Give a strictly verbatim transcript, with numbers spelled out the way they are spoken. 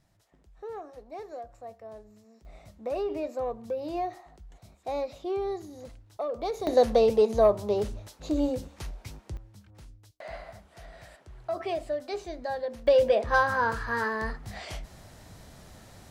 Huh, this looks like a baby zombie. And here's, oh, this is a baby zombie. Okay, so this is not a baby, ha ha ha.